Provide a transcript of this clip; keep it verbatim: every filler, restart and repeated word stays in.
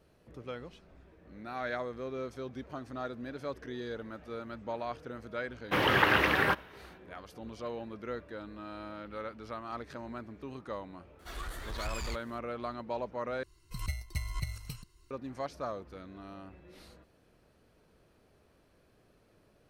Op de vleugels? Nou ja, we wilden veel diepgang vanuit het middenveld creëren met, uh, met ballen achter hun verdediging. Ja, we stonden zo onder druk en uh, daar, daar zijn we eigenlijk geen moment aan toegekomen. Het was eigenlijk alleen maar uh, lange ballen paré. Dat hij hem vasthoudt. En, uh,